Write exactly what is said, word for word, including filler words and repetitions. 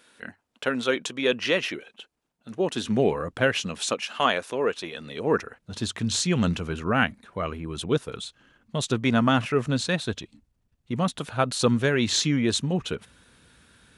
turns out to be a Jesuit, and what is more, a person of such high authority in the order that his concealment of his rank while he was with us must have been a matter of necessity. He must have had some very serious motive.